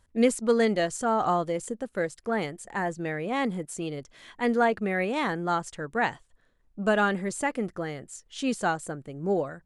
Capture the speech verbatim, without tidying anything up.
Miss Belinda saw all this at the first glance, as Marianne had seen it, and like Marianne lost her breath. But on her second glance she saw something more.